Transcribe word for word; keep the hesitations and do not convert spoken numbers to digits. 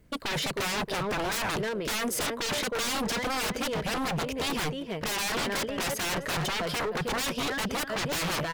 कोशिकाओं की तुलना में कैंसर कोशिकाएं जितनी अधिक भिन्न दिखती हैं, प्रणाली प्रसार का जोखिम उतना ही अधिक होता है।